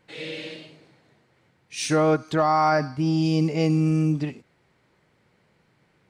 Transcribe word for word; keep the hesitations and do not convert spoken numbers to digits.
श्रोत्रादीन Indra